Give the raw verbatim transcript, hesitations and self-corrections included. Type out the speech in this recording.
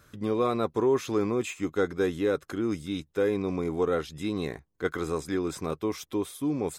Подняла она прошлой ночью, когда я открыл ей тайну моего рождения, как разозлилась на то, что Сумов